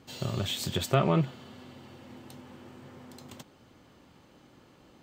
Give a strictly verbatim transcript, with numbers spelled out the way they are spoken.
So let's just adjust that one.